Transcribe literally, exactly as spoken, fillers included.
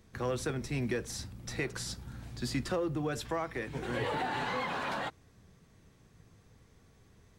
Caller seventeen gets ticks to see Toad the Wet Sprocket.